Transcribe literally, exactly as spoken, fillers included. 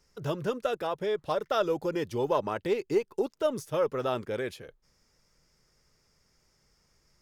ધમધમતા cafe ફરતા લોકોને જોવા માટે એક ઉત્તમ સ્થળ પ્રદાન કરે છે.